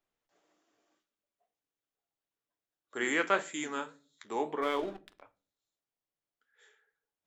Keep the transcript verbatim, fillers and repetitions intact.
привет афина доброе утро